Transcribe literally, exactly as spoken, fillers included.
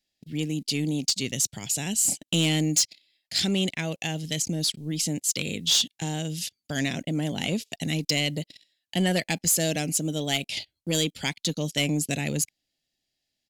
really do need to do this process. And coming out of this most recent stage of burnout in my life, and I did another episode on some of the like really practical things that I was